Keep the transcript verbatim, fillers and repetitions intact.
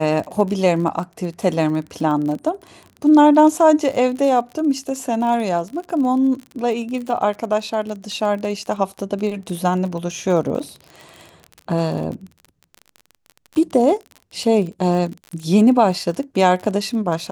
e, hobilerimi, aktivitelerimi planladım. Bunlardan sadece evde yaptığım işte senaryo yazmak ama onunla ilgili de arkadaşlarla dışarıda işte haftada bir düzenli buluşuyoruz. Ee, Bir de şey e, yeni başladık. Bir arkadaşım başlattı.